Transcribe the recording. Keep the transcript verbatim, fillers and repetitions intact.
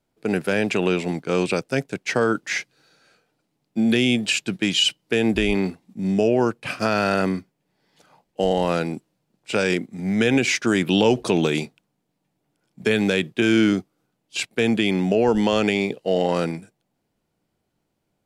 and evangelism goes, I think the church needs to be spending more time on, say, ministry locally than they do spending more money on